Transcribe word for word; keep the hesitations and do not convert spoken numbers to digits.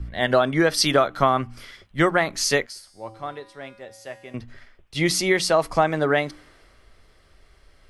And on U F C dot com, you're ranked sixth, while Condit's ranked at second. Do you see yourself climbing the ranks?